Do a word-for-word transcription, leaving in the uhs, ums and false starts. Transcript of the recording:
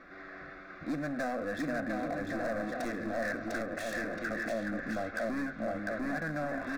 Even though there's going to be a lot of give and take from my career, I don't know